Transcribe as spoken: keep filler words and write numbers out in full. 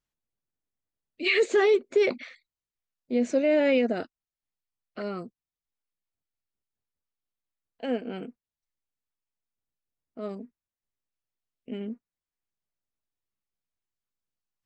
いや、最低。いや、それは嫌だ。うん。うんうん。うん。うん。